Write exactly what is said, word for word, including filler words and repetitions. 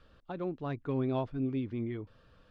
I don't like going off and leaving you.